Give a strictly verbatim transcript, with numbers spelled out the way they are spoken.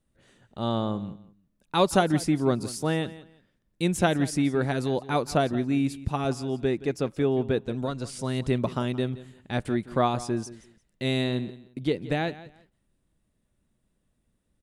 Um, outside receiver runs a slant. Inside receiver has a little outside release, pauses a little bit, gets upfield a little bit, then runs a slant in behind him after he crosses. And again, that